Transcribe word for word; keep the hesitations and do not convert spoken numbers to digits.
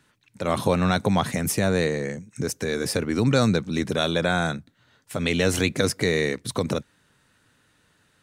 trabajó en una como agencia de, de, este, de servidumbre donde literal eran familias ricas que pues contrataban